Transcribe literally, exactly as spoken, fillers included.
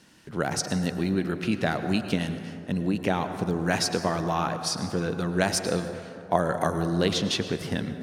rest, and that we would repeat that week in and week out for the rest of our lives and for the, the rest of our, our relationship with him.